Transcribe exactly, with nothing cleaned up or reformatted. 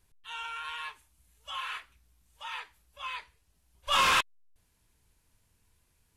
Ah, fuck! Fuck! Fuck! Fuck!